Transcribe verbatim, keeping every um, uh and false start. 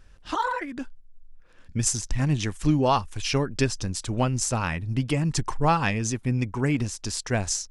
Hide!" Missus Tanager flew off a short distance to one side and began to cry as if in the greatest distress.